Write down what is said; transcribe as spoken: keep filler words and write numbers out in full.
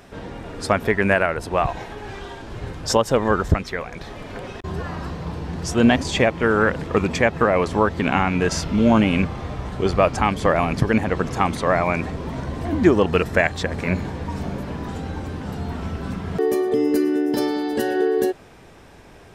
So I'm figuring that out as well. So let's head over to Frontierland. So the next chapter, or the chapter I was working on this morning, was about Tom Sawyer Island. So we're gonna head over to Tom Sawyer Island and do a little bit of fact checking.